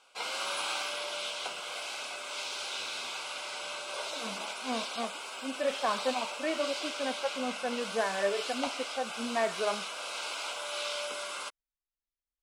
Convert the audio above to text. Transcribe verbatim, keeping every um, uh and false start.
Mh, mh, interessante, no, credo che questo in effetti non sia il mio genere, perché a me se c'è in mezzo la